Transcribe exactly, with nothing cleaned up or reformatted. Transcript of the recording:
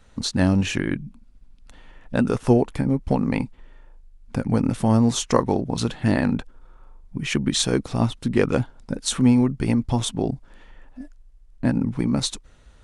was now ensued, and the thought came upon me that when the final struggle was at hand, we should be so clasped together that swimming would be impossible, and we must